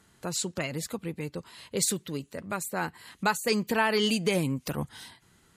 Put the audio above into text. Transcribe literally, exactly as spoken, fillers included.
su Periscope, ripeto, e su Twitter. Basta, basta entrare lì dentro.